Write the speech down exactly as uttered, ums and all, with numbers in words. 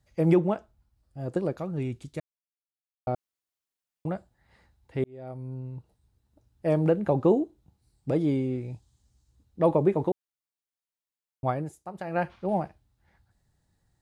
em Dung á, à, tức là có người cha đó, thì um, em đến cầu cứu, bởi vì đâu còn biết cầu cứu ngoài tắm sang ra, đúng không ạ?